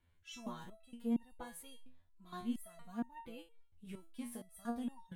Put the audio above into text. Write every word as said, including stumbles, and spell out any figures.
શું આરોગ્ય કેન્દ્ર પાસે મારી સારવાર માટે યોગ્ય સંસાધનો